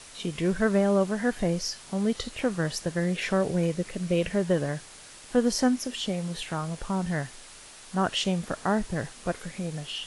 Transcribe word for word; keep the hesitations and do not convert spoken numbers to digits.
She drew her veil over her face, only to traverse the very short way that conveyed her thither, for the sense of shame was strong upon her. Not shame for Arthur, but for Hamish.